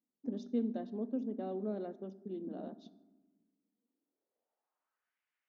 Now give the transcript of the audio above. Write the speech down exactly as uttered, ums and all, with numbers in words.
trescientas motos de cada una de las dos cilindradas.